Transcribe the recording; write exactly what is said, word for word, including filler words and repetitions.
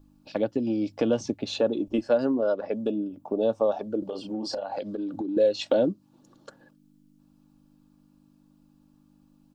الحاجات الكلاسيك الشرقي دي، فاهم؟ انا بحب الكنافه، بحب البسبوسه، بحب الجلاش، فاهم؟